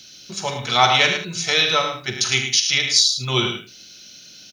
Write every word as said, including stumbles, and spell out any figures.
von Gradientenfeldern beträgt stets null.